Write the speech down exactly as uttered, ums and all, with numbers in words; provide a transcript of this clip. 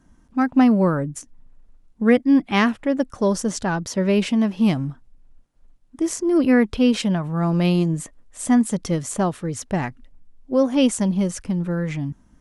Mark my words, written after the closest observation of him. This new irritation of Romaine's sensitive self-respect will hasten his conversion.